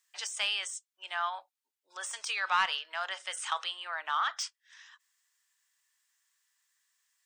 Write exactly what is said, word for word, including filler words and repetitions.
just say is, you know, listen to your body. Note if it's helping you or not.